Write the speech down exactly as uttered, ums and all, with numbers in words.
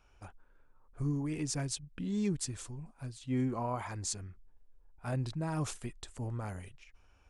who is as beautiful as you are handsome, and now fit for marriage.